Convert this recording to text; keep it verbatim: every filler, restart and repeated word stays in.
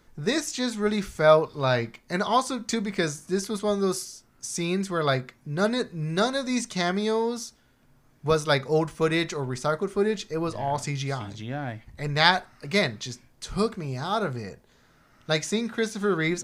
This just really felt like, and also too because this was one of those scenes where like none of none of these cameos was like old footage or recycled footage. It was yeah, all C G I. C G I. And that again just took me out of it. Like seeing Christopher Reeves,